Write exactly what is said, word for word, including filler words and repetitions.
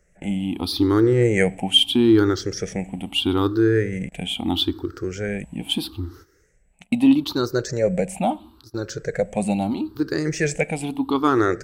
I o Simonie, i o puszczy, i o naszym stosunku do przyrody, i też o naszej kulturze, i o wszystkim. Idylliczna znaczy nieobecna? Znaczy taka poza nami? Wydaje mi się, że taka zredukowana.